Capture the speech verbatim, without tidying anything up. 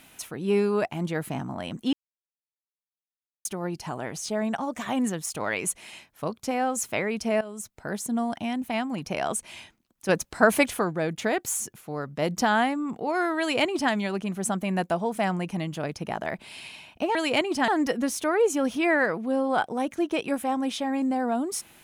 It's for you and your family. Storytellers sharing all kinds of stories, folk tales, fairy tales, personal and family tales. So it's perfect for road trips, for bedtime, or really anytime you're looking for something that the whole family can enjoy together. And really anytime, the stories you'll hear will likely get your family sharing their own stories.